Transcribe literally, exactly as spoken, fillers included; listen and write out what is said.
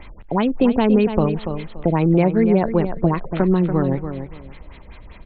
I think I may boast that I never yet went back from my word.